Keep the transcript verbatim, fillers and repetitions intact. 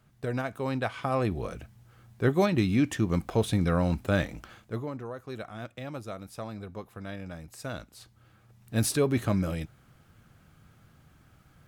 They're not going to Hollywood. They're going to YouTube and posting their own thing. They're going directly to Amazon and selling their book for ninety-nine cents and still become million.